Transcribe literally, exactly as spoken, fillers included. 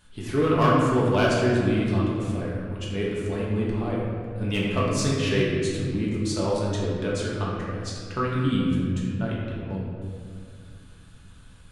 He threw an armful of last year's leaves onto the fire, which made the flame leap higher, and the encompassing shades to weave themselves into a denser contrast, turning eve into night and moment.